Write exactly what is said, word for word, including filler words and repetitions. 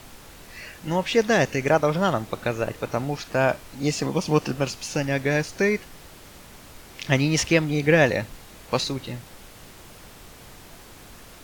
Ну вообще да, эта игра должна нам показать, потому что если мы посмотрим на расписание Ohio State, они ни с кем не играли, по сути.